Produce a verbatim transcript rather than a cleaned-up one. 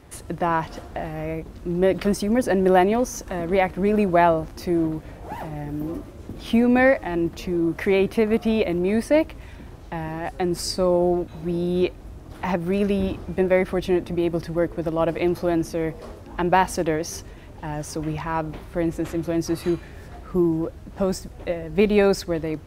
That uh, consumers and millennials uh, react really well to um, humor and to creativity and music, uh, and so we have really been very fortunate to be able to work with a lot of influencer ambassadors. Uh, so we have, for instance, influencers who who post uh, videos where they